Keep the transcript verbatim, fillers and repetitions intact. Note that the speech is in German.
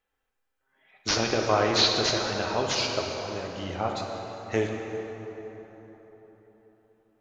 Seit er weiß, dass er eine Hausstauballergie hat, hält